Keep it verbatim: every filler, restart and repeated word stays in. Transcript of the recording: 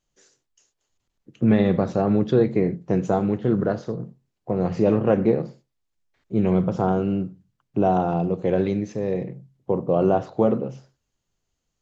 Me pasaba mucho de que tensaba mucho el brazo cuando hacía los ranqueos y no me pasaban la, lo que era el índice por todas las cuerdas.